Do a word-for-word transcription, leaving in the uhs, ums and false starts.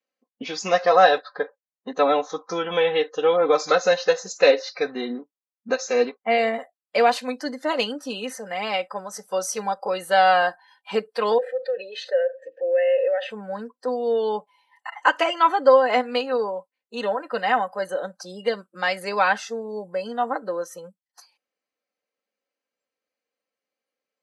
justo naquela época. Então é um futuro meio retrô, eu gosto bastante dessa estética dele, da série. É, eu acho muito diferente isso, né? É como se fosse uma coisa retrô-futurista. Tipo, é, eu acho muito... até inovador, é meio irônico, né? Uma coisa antiga, mas eu acho bem inovador, assim.